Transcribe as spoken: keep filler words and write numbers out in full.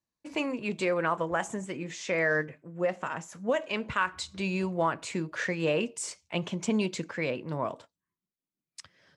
everything that you do and all the lessons that you've shared with us, what impact do you want to create and continue to create in the world?